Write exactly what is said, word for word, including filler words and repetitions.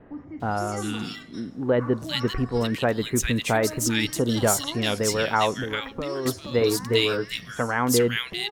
um, led the the people inside the troops inside to be sitting ducks. You know, they were out, they were exposed, they they were surrounded,